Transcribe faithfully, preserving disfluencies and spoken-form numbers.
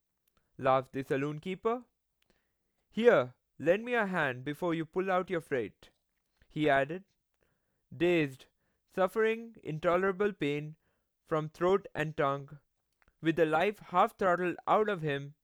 laughed the saloon keeper. "Here, lend me a hand before you pull out your freight," he added. Dazed, suffering intolerable pain from throat and tongue, with the life half throttled out of him,